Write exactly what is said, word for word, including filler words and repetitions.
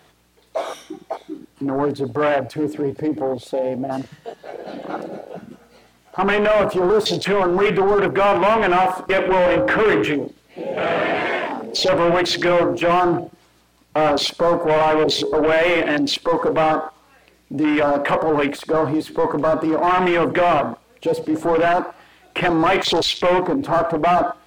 In the words of Brad, two or three people say amen. How many know if you listen to and read the Word of God long enough, it will encourage you? Amen. Several weeks ago, John uh, spoke while I was away and spoke about the, uh, a couple of weeks ago, he spoke about the army of God. Just before that, Ken Meitzel spoke and talked about